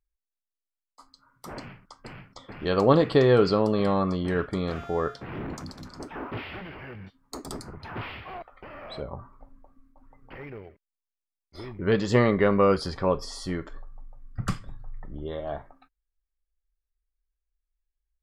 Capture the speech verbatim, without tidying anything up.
Yeah, the one-hit K O is only on the European port. So. The vegetarian gumbo is just called soup. Yeah.